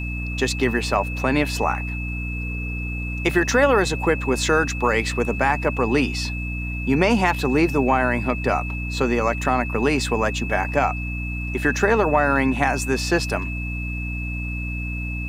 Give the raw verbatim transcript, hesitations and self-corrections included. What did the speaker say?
Just give yourself plenty of slack. If your trailer is equipped with surge brakes with a backup release, you may have to leave the wiring hooked up, so the electronic release will let you back up. If your trailer wiring has this system,